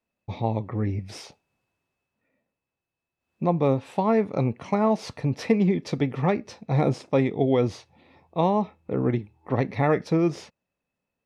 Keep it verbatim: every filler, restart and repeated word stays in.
Hargreaves. Number five and Klaus continue to be great, as they always are. They're really great characters.